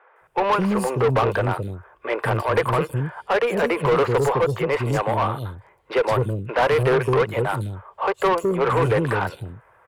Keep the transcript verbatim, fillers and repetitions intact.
ᱩᱢᱩᱞ ᱥᱩᱢᱩᱝ ᱫᱚ ᱵᱟᱝ ᱠᱟᱱᱟ, ᱢᱮᱱᱠᱷᱟन ᱚᱸᱰᱮ ᱠᱷᱚᱱ ᱟᱹᱰᱤ ᱟᱹᱰᱤ ᱜᱚᱲᱚ ᱥᱚᱯᱚᱦᱚᱫ ᱡᱤᱱᱤᱥ ᱧᱟᱢᱚᱜᱼᱟ, ᱡᱮᱢᱚᱱ ᱫᱟᱨᱮ ᱰᱟᱹᱨ ᱜᱚᱡ ᱮᱱᱟ, ᱦᱚᱭᱛᱚ ᱧᱩᱨᱦᱩ ᱞᱮᱱᱠᱷᱟᱱ,